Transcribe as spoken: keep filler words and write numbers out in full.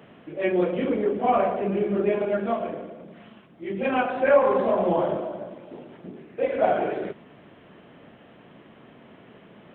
and what you and your product can do for them and their company. You cannot sell to someone. Think about this.